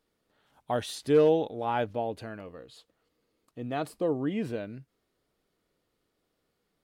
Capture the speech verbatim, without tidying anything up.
are still live ball turnovers. And that's the reason